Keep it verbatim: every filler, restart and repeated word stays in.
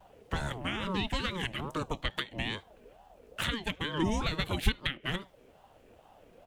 ป่านนี้นี่ก็ยังเห็นทำตัวปกติดีใครจะไปรู้เลยว่าเขาคิดแบบนั้น